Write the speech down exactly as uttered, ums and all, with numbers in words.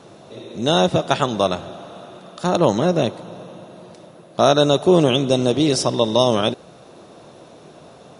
نافق حنظلة. قالوا ما ذاك؟ قال نكون عند النبي صلى الله عليه وسلم